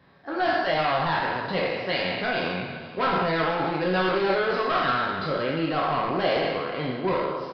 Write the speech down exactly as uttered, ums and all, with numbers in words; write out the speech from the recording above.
Unless they all happen to take the same train, one pair won't even know the other is around until they meet up on a lake or in the woods.